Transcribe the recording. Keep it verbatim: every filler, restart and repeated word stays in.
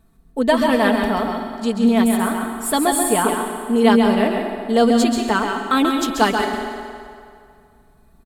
उदाहरणार्थ जिज्ञासा, समस्या, निराकरण, लवचिकता आणि चिकाटी.